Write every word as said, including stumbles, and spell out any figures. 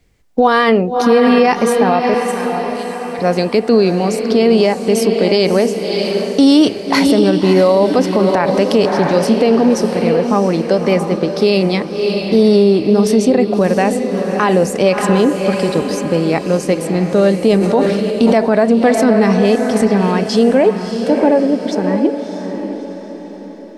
Juan, ¿qué día estaba pensando en la conversación que tuvimos? ¿Qué día de superhéroes? Y ay, se me olvidó pues contarte que, que yo sí tengo mi superhéroe favorito desde pequeña y no sé si recuerdas a los X-Men, porque yo pues, veía los X-Men todo el tiempo y te acuerdas de un personaje que se llamaba Jean Grey. ¿Te acuerdas de ese personaje?